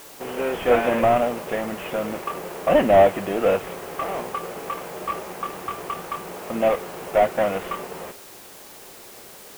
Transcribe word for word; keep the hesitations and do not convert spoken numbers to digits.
Shows the amount of damage done. I didn't know I could do this. Oh. From the background is